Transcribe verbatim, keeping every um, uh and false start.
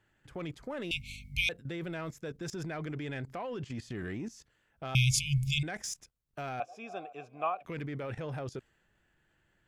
twenty twenty, but they've announced that this is now going to be an anthology series. Uh, so the next uh, season is not going to be about Hill House.